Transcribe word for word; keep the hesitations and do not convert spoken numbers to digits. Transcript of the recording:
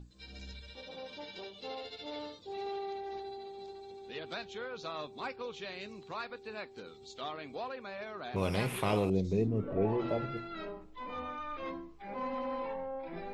The Adventures of Michael Shayne, Private Detective, starring Wally Maher and... Bă, n-ai fanul, lembrei, nu trebuie, dar...